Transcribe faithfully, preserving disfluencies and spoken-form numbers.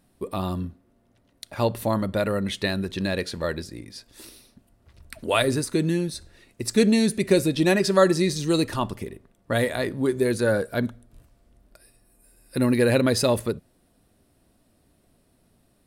um, help pharma better understand the genetics of our disease. Why is this good news? It's good news because the genetics of our disease is really complicated, right? I, there's a, I'm, I don't want to get ahead of myself, but